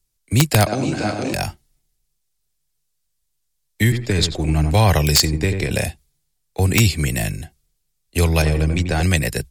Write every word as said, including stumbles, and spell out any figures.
Mitä on häpeä? Yhteiskunnan vaarallisin tekele on ihminen, jolla ei ole mitään menetettävää.